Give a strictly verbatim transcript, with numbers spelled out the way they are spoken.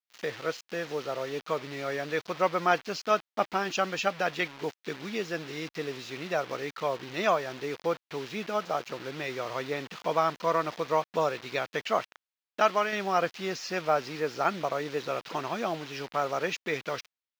فهرست وزرای کابینه آینده خود را به مجلس داد و پنجشنبه شب در یک گفتگوی زنده تلویزیونی درباره کابینه آینده خود توضیح داد و از جمله معیارهای انتخاب همکاران خود را بار دیگر تکرار کرد. درباره معرفی سه وزیر زن برای وزارتخانه‌های آموزش و پرورش، بهداشت